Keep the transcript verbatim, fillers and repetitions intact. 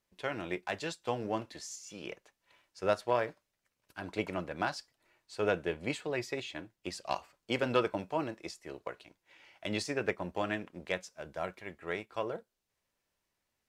internally. I just don't want to see it. So that's why I'm clicking on the mask so that the visualization is off, even though the component is still working. And you see that the component gets a darker gray color.